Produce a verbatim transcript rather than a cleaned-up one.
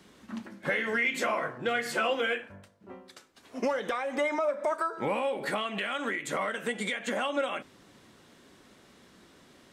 Hey, retard! Nice helmet! Wanna die today, motherfucker? Whoa, calm down, retard. I think you got your helmet on.